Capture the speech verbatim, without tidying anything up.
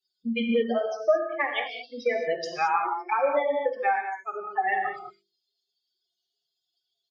bindet als völkerrechtlicher Vertrag alle Vertragsparteien auf.